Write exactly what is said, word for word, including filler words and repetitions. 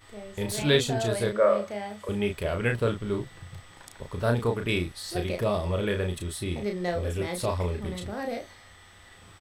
Installation చేశాక కొన్ని cabinet తలుపులు ఒకదానికొకటి సరిగ్గా అమరలేదని చూసి నిరుత్సాహం అనిపించింది.